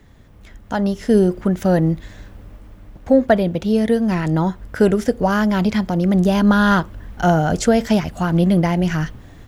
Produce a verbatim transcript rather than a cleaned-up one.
ตอนนี้คือคุณเฟิร์นพุ่งประเด็นไปที่เรื่องงานเนาะคือรู้สึกว่างานที่ทำตอนนี้มันแย่มากเอ่อช่วยขยายความนิดนึงได้ไหมคะ